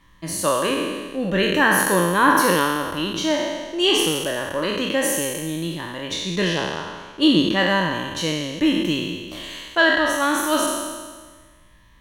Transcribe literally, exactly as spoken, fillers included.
Soli u britansko nacionalno piće nije službena politika Sjedinjenih Američkih Država i nikada neće ni biti. Veleposlanstvo